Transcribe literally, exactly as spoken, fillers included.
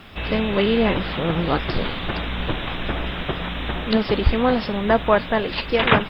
Then waiting for lucky. Nos dirigimos a la segunda puerta a la izquierda.